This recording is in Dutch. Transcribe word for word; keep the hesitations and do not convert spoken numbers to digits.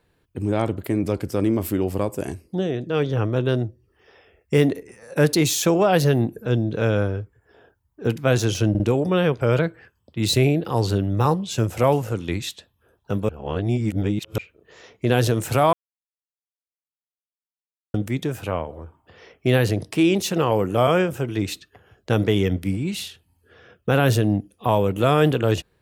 Ik moet eigenlijk bekennen dat ik het daar niet meer veel over had. Hè. Nee, nou ja, maar dan... En het is zo als een... een uh, het was dus een dominee op Urk. Die zei, als een man zijn vrouw verliest... dan wordt hij niet meer. En als een vrouw... een witte vrouw. En als een kind zijn oude luien verliest... dan ben je een bies. Maar als een oude luien...